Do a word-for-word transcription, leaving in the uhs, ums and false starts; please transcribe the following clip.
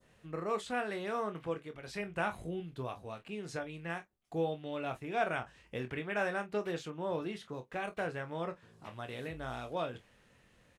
Rosa León, porque presenta junto a Joaquín Sabina Como la cigarra, el primer adelanto de su nuevo disco, Cartas de amor a María Elena Walsh.